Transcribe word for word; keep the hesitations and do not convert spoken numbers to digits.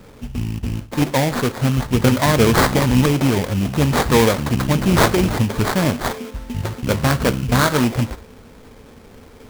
It also comes with an auto-scanning radio and you can store up to twenty stations per cent. The backup battery comp